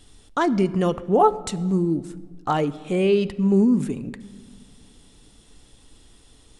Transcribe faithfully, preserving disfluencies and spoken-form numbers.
I did not want to move. I hate moving.